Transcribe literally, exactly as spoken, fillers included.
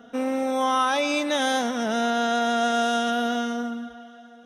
عينا